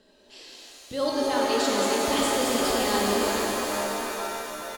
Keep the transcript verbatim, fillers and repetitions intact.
Build the foundation as best as you can.